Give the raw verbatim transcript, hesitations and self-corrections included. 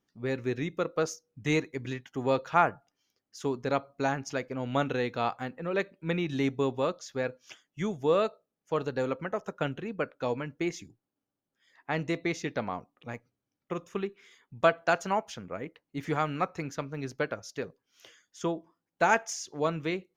where we repurpose their ability to work hard. So there are plans like, you know, Manrega, and you know, like many labor works where you work for the development of the country, but government pays you, and they pay shit amount, like, truthfully. But that's an option, right? If you have nothing, something is better still. So that's one way.